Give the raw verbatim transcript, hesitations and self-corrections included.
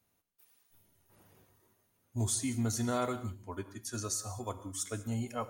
Musí v mezinárodní politice zasahovat důsledněji a účinněji.